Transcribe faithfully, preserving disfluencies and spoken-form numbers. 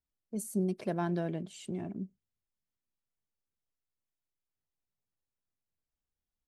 Kesinlikle ben de öyle düşünüyorum.